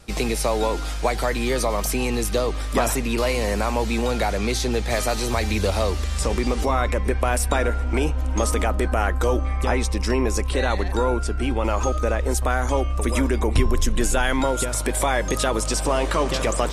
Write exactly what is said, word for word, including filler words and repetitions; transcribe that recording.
You think it's so woke. White Cartiers, all I'm seeing is dope. My yeah. city laying, and I'm Obi-Wan, got a mission to pass. I just might be the hope. Tobey Maguire got bit by a spider. Me, must have got bit by a goat. Yeah. I used to dream as a kid I would grow to be one. I hope that I inspire hope for, for you to go get what you desire most. Yeah. Spit fire, bitch, I was just flying coach. Yeah. Y'all thought